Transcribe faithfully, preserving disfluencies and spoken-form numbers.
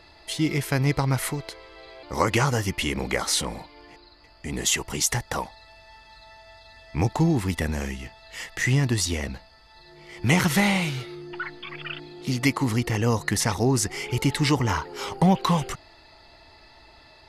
pieds effanés par ma faute. Regarde à tes pieds, mon garçon. Une surprise t'attend. Moko ouvrit un œil, puis un deuxième. Merveille! Il découvrit alors que sa rose était toujours là, encore plus